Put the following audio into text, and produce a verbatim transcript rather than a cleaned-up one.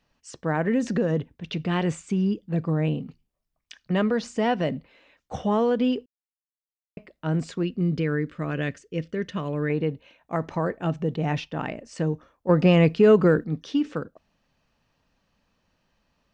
Sprouted is good, but you got to see the grain. Number seven, quality unsweetened dairy products, if they're tolerated, are part of the DASH diet. So organic yogurt and kefir